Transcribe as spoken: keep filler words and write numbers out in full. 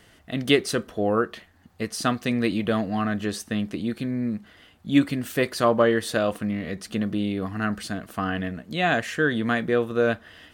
and get support. It's something that you don't want to just think that you can you can fix all by yourself and you're, it's going to be one hundred percent fine. And yeah, sure, you might be able to